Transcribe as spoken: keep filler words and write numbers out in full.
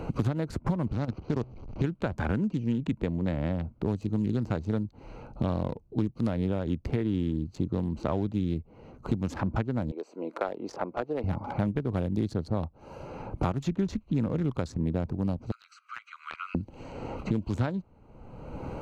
부산 엑스포는 부산 엑스포로 별도 다른 기준이 있기 때문에 또 지금 이건 사실은 어 우리뿐 아니라 이태리 지금 사우디 그게 뭐 삼파전 아니겠습니까? 이 삼파전의 향, 향배도 관련돼 있어서 바로 직결시키기는 어려울 것 같습니다. 더구나 부산 엑스포의 경우에는 지금 부산이